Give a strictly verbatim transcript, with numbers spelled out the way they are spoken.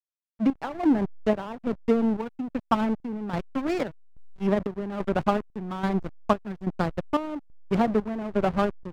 the elements that I had been working to fine-tune in my career. You had to win over the hearts and minds of partners inside the firm. You had to win over the hearts of